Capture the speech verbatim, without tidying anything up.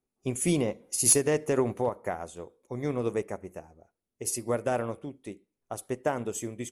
Infine si sedettero un po' a caso, ognuno dove capitava, e si guardarono tutti, aspettandosi un discorso